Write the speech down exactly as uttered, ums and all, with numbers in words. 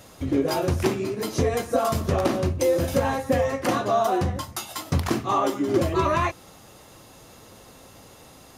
You gotta see the chance of joy. It's Track Day Cowboy. Are you ready? All right.